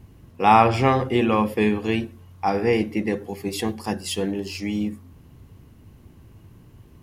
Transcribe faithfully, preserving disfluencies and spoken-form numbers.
L'argent et l'orfèvrerie avaient été des professions traditionnelles juives.